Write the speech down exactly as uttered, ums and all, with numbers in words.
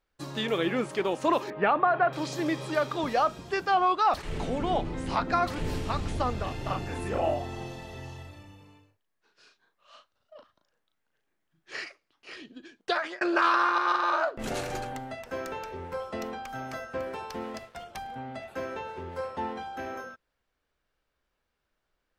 っていうのがいるんですけど、その山田利光役をやってたのがこの坂口拓さんだったんですよ。だけどな